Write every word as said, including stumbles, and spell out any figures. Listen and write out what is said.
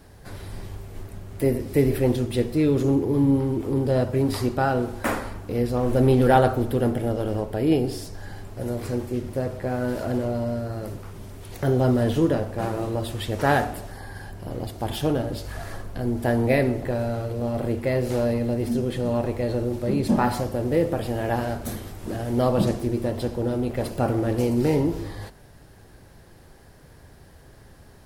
té, té diferents objectius. Un, un, un de principal és el de millorar la cultura emprenedora del país, en el sentit de que en, a, en la mesura que la societat, les persones, entenguem que la riquesa i la distribució de la riquesa d'un país passa també per generar noves activitats econòmiques permanentment,